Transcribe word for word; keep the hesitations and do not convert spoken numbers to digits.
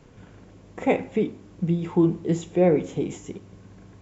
Crayfish Beehoon is very tasty